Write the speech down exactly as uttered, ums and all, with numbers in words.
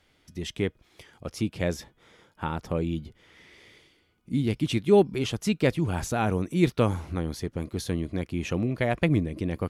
kép a cikkhez, hát ha így, így egy kicsit jobb, és a cikket Juhász Áron írta, nagyon szépen köszönjük neki is a munkáját, meg mindenkinek,